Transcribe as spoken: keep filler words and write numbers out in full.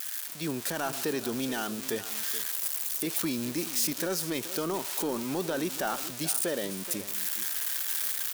di un carattere dominante e quindi si trasmettono con modalità differenti.